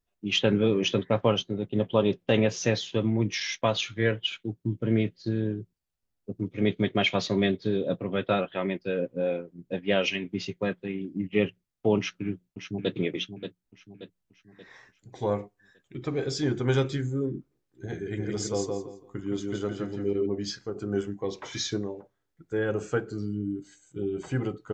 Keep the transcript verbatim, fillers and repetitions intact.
E estando, estando cá fora, estando aqui na Polónia, tenho acesso a muitos espaços verdes, o que me permite, o que me permite muito mais facilmente aproveitar realmente a, a- a viagem de bicicleta e, e ver pontos que, que nunca tinha visto. Claro. Eu também, assim, eu também já tive. É, é engraçado, curioso, que eu já tive uma, uma bicicleta mesmo quase profissional. Até era feita de eh, fibra de